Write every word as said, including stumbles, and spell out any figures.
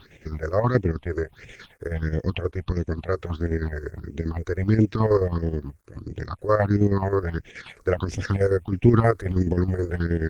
vendedora, pero tiene eh, otro tipo de contratos de, de mantenimiento, del acuario, de, de la Concejalía de Cultura, tiene un volumen de,